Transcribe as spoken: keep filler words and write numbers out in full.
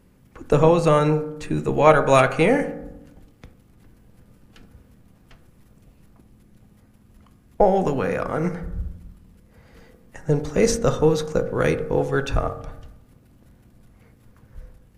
Put the hose on to the water block here. All the way on. And then place the hose clip right over top.